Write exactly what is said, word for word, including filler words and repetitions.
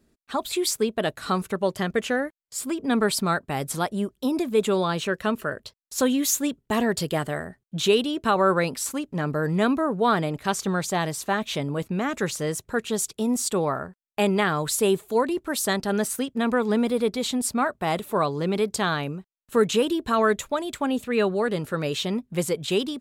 Helps you sleep at a comfortable temperature? Sleep Number smart beds let you individualize your comfort, so you sleep better together. J D Power ranks Sleep Number number one in customer satisfaction with mattresses purchased in-store. And now, save forty percent on the Sleep Number Limited Edition smart bed for a limited time. For J D Power twenty twenty-three award information, visit j d